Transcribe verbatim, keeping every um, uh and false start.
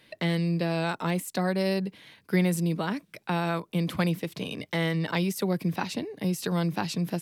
And uh, I started Green is the New Black uh, in twenty fifteen. And I used to work in fashion. I used to run fashion festivals.